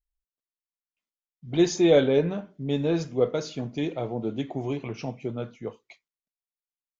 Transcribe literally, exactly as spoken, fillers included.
Blessé à l'aine, Ménez doit patienter avant de découvrir le championnat turc.